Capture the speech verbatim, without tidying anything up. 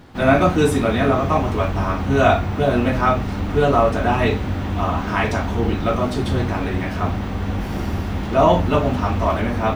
ดังนั้นก็คือสิ่งเหล่านี้เราก็ต้องปฏิบัติตามเพื่อเพื่ออะไรไหมครับเพื่อเราจะได้หายจากโควิดแล้วก็ช่วยๆกันอะไรอย่างเงี้ยครับแล้วแล้วผมถามต่อได้ไหมครับ